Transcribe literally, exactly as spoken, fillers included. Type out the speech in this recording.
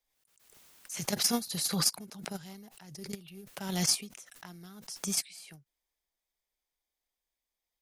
Cette absence de sources contemporaines a donné lieu par la suite à maintes discussions.